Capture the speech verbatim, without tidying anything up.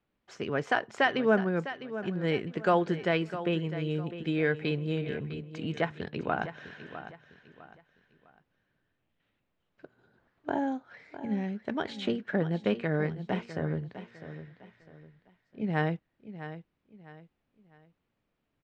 Absolutely. Certainly when we were in the, the golden days of being in the, uni, the European Union, you, you definitely were. Well, you know, they're much cheaper and they're bigger and better and, you know, you know, you know.